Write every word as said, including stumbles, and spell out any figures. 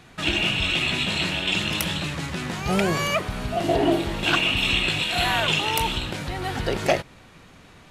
あと一回。